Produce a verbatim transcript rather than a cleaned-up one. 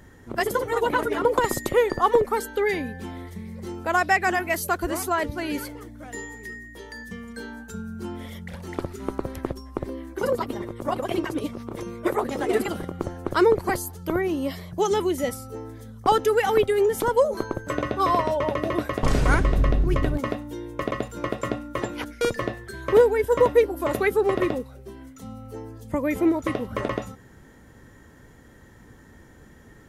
Guys, it doesn't really work out for me. I'm on quest two. I'm on quest three. God, I beg I don't get stuck on this slide, please. I'm on quest three. What level is this? Oh, do we? Are we doing this level? Oh, huh? What are we doing? We'll wait for more people first. Wait for more people. Wait for more people.